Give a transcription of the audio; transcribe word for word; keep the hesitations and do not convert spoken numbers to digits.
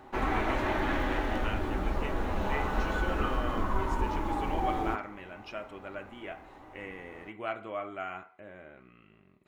Dalla D I A eh, riguardo alla, ehm,